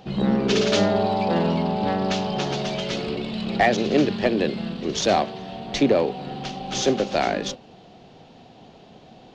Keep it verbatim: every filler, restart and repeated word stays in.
As an independent himself, Tito sympathized